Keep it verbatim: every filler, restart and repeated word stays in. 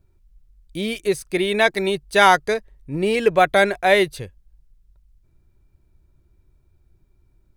ई स्क्रीनक नीचाँक नील button अछि।